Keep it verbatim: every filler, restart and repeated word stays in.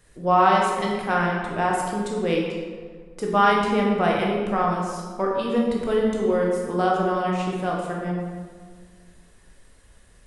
wise and kind to ask him to wait, to bind him by any promise, or even to put into words the love and honor she felt for him.